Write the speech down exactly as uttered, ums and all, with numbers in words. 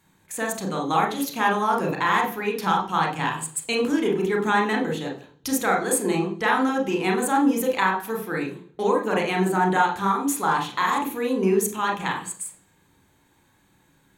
Access to the largest catalog of ad-free top podcasts, included with your Prime membership. To start listening, download the Amazon Music app for free, or go to amazon.com slash ad-free news podcasts.